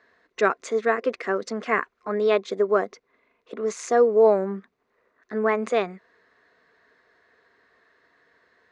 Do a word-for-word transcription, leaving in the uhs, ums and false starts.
dropped his ragged coat and cap on the edge of the wood, it was so warm, and went in.